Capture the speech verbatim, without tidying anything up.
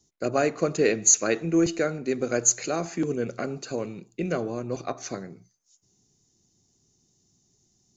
Dabei konnte er im zweiten Durchgang den bereits klar führenden Anton Innauer noch abfangen.